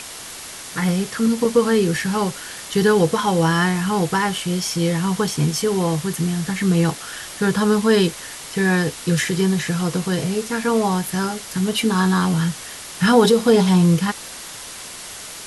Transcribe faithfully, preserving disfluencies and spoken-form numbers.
哎，他们会不会有时候觉得我不好玩，然后我不爱学习，然后会嫌弃我，会怎么样？但是没有，就是他们会，就是有时间的时候都会，哎，叫上我，走，咱们去哪哪玩，然后我就会很开